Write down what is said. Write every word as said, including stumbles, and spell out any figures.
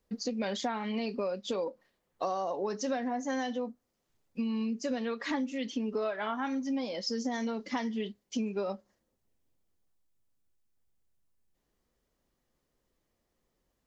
基本上那个就，呃，我基本上现在就，嗯，基本就看剧听歌，然后他们这边也是现在都看剧听歌。